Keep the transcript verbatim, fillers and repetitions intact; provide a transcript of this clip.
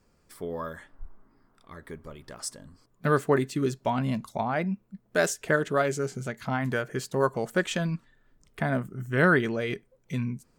for our good buddy Dustin. Number forty-two is Bonnie and Clyde. Best characterize this as a kind of historical fiction, kind of very late in